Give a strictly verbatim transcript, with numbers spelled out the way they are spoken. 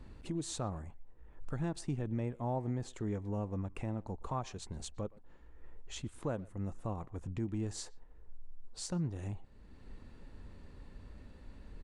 He was sorry. Perhaps he had made all the mystery of love a mechanical cautiousness, but she fled from the thought with a dubious, "Someday."